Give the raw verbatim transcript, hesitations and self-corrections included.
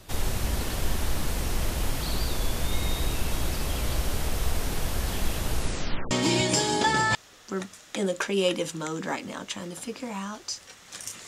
We're in a creative mode right now, trying to figure out